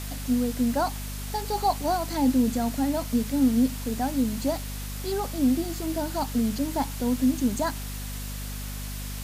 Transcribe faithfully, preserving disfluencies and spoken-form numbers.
地位更高，但最后玩偶态度较宽容，也更容易回到演艺圈。例如影帝宋康昊、李正宰都曾主将。